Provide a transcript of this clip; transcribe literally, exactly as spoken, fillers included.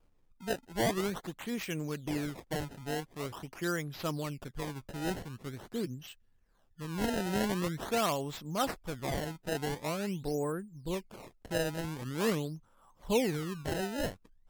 that while the institution would be responsible for securing someone to pay the tuition for the students, the men and women themselves must provide for their own board, books, clothing, and room wholly by work.